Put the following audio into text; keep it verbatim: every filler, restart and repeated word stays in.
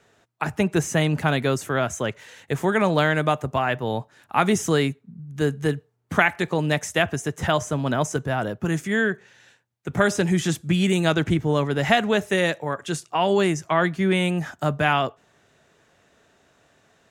I think the same kind of goes for us. Like, if we're going to learn about the Bible, obviously the the practical next step is to tell someone else about it. But if you're the person who's just beating other people over the head with it, or just always arguing about